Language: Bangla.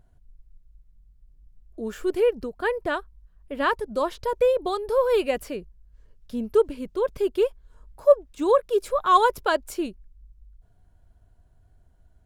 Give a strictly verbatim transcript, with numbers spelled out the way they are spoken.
ওষুধের দোকানটা রাত দশটাতেই বন্ধ হয়ে গেছে, কিন্তু ভেতর থেকে খুব জোর কিছু আওয়াজ পাচ্ছি।